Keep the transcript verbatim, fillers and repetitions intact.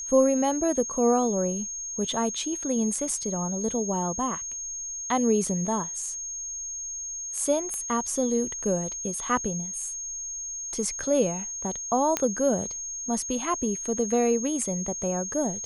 For remember the corollary, which I chiefly insisted on a little while back, and reason thus. Since absolute good is happiness, 'tis clear that all the good must be happy for the very reason that they are good.